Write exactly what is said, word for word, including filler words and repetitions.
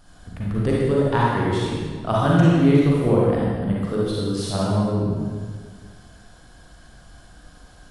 and predictable accuracy a hundred years beforehand an eclipse of the sun or the moon.